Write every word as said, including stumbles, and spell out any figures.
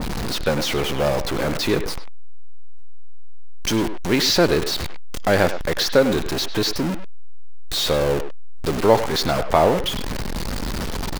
dispenser as well to empty it. To reset it, I have extended this piston, so the block is now powered.